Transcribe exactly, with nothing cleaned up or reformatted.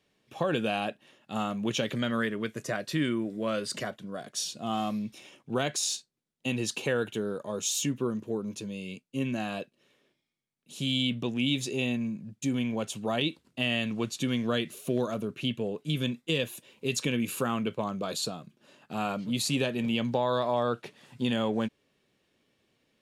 part of that, um, which I commemorated with the tattoo, was Captain Rex. Um, Rex and his character are super important to me in that he believes in doing what's right and what's doing right for other people, even if it's going to be frowned upon by some. Um, you see that in the Umbara arc, you know, when